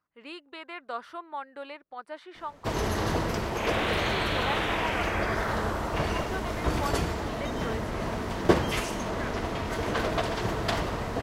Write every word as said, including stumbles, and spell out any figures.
ঋগ্বেদের দশম মণ্ডলের পঁচাশি সংখ্যক